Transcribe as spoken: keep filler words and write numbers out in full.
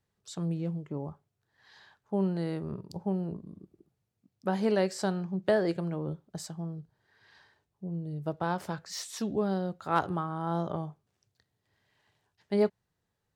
som Mia hun gjorde. Hun, øh, hun var heller ikke sådan, hun bad ikke om noget. Altså hun, hun øh, var bare faktisk sur og græd meget. Og... Men jeg